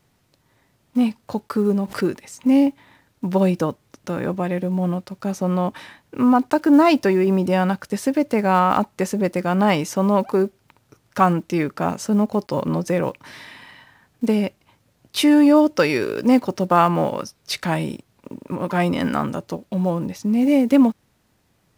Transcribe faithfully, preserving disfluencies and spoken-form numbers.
ね、虚空の空ですね。ボイドと呼ばれるものとか、その全くないという意味ではなくて、全てがあって全てがない、その空間っていうか、そのことのゼロで、中庸というね言葉も近い概念なんだと思うんですね。で、でも